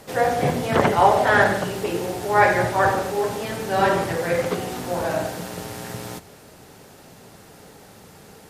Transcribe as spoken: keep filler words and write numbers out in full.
Trust in Him at all times, you people. Pour out your heart before Him. God is a refuge for us.